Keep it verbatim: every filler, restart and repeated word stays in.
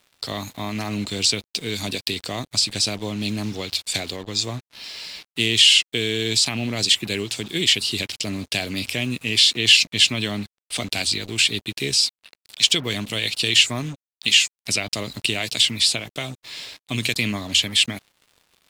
a, a nálunk őrzött ö, hagyatéka, az igazából még nem volt feldolgozva, és ö, számomra az is kiderült, hogy ő is egy hihetetlenül termékeny, és, és, és nagyon fantáziadús építész, és több olyan projektje is van, és ezáltal a kiállításon is szerepel, amiket én magam sem ismertem.